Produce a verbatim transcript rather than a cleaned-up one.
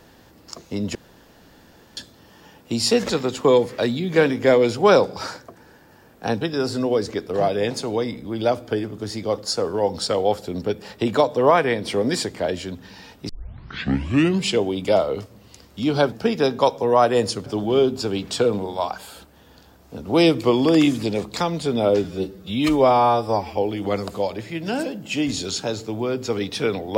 in John, he said to the twelve, are you going to go as well? And Peter doesn't always get the right answer. We we love Peter because he got so wrong so often, but he got the right answer on this occasion. He said, to whom shall we go? You have, Peter got the right answer of the words of eternal life. And we have believed and have come to know that you are the Holy One of God. If you know Jesus has the words of eternal life,